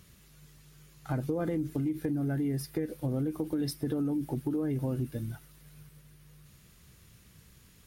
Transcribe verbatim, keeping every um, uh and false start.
Ardoaren polifenolari esker odoleko kolesterol on kopurua igo egiten da.